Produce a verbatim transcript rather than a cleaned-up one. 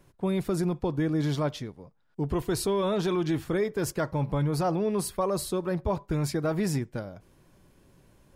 com ênfase no poder legislativo. O professor Ângelo de Freitas, que acompanha os alunos, fala sobre a importância da visita.